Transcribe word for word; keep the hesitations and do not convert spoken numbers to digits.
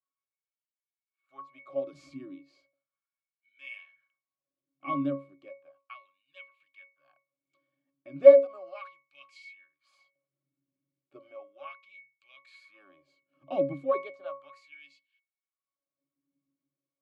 For it to be called a series. Man, I'll never forget that. I will never forget that. And then the Milwaukee Bucks series. The Milwaukee Bucks series. Oh, before I get to that Bucks series,